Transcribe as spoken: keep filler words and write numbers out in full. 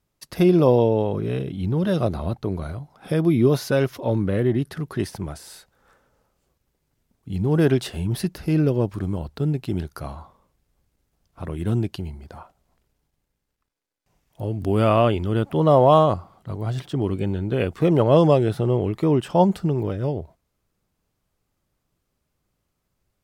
테일러의 이 노래가 나왔던가요? Have Yourself a Merry Little Christmas. 이 노래를 제임스 테일러가 부르면 어떤 느낌일까? 바로 이런 느낌입니다. 어 뭐야 이 노래 또 나와? 라고 하실지 모르겠는데 에프엠 영화음악에서는 올겨울 처음 트는 거예요.